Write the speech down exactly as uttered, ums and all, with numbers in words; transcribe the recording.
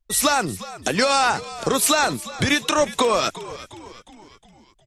Руслан! Алло! Руслан! Бери трубку!